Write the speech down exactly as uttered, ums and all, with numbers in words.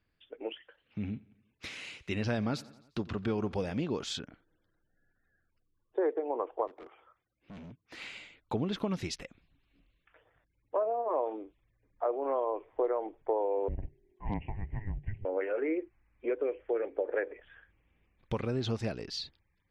de música. Uh-huh. Tienes además tu propio grupo de amigos. Sí, tengo unos cuantos. Uh-huh. ¿Cómo les conociste? Bueno, algunos fueron por Valladolid y otros fueron por redes. ¿Por redes sociales?